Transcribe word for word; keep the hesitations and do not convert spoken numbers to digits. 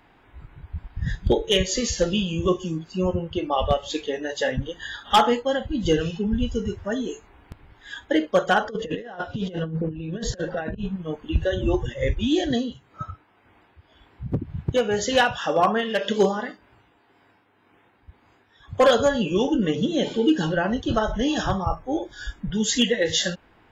तो ऐसे सभी युवक युवतियों और उनके माँ बाप से कहना चाहेंगे, आप एक बार अपनी जन्म कुंडली तो दिखवाइए। अरे पता तो चले आपकी जन्म कुंडली में सरकारी नौकरी का योग है भी या नहीं, या वैसे ही आप हवा में लठ घुमा रहे हैं। और अगर योग नहीं है तो भी घबराने की बात नहीं है, हम आपको दूसरी डायरेक्शन